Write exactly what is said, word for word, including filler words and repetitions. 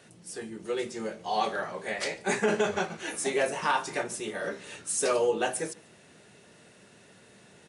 So you really do it auger, okay? So you guys have to come see her. So let's get